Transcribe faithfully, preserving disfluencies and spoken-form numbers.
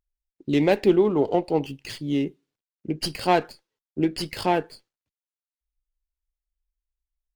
Les matelots l'ont entendu crier: « Le Picrate! le Picrate !